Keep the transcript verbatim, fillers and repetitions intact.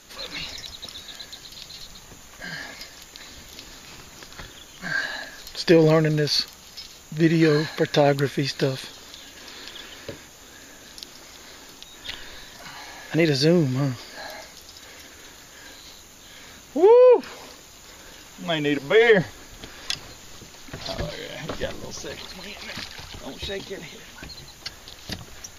Still learning this video photography stuff. I need a zoom, huh? Woo! Might need a beer. Oh yeah, got a little second. Don't shake your head.